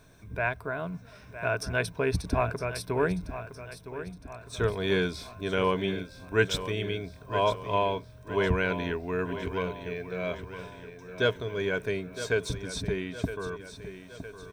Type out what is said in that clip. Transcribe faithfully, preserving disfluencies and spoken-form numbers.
background. Uh, it's a nice place to talk about story. It certainly is. You know, I mean, rich theming all, all the way around here, wherever you look, and uh, definitely, I think, sets the stage for